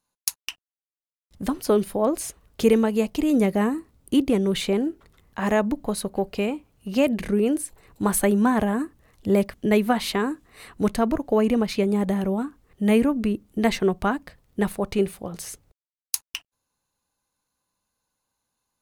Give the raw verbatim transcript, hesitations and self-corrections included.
Thompson Falls, Kĩrĩma gĩa Kirinyaga, Indian Ocean, Arabuko-Sokoke, Gedi Ruins, Masai Mara, Lake Naivasha, mũtambũrũko wa irĩma cia Nyandarua, Nairobi National Park na fourteen Falls.